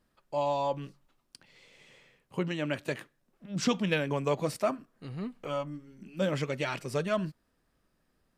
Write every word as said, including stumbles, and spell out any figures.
a, hogy mondjam nektek, sok mindenen gondolkoztam, uh-huh. Öm, nagyon sokat járt az agyam,